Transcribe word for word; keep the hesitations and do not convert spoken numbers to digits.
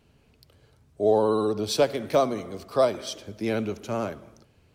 or the second coming of Christ at the end of time.